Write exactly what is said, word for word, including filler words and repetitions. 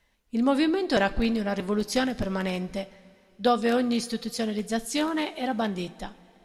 Il movimento era quindi una rivoluzione permanente, dove ogni istituzionalizzazione era bandita.